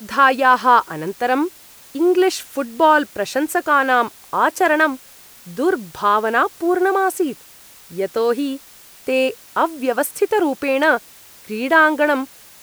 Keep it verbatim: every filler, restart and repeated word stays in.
स्पर्धायाः अनन्तरम् English football प्रशंसकानाम् आचरणं दुर्भावनापूर्णम् आसीत्, यतो हि ते अव्यवस्थितरूपेण क्रीडाङ्गणं